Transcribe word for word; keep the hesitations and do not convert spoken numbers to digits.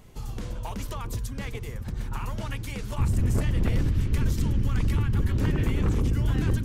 All these thoughts are too negative. I don't wanna get lost in the sedative. Gotta show them what I got, I'm competitive. You know I'm about to